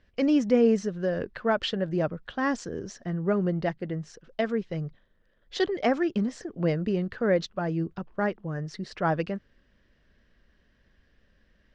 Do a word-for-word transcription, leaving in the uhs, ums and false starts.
In these days of the corruption of the upper classes and Roman decadence of everything, shouldn't every innocent whim be encouraged by you upright ones who strive against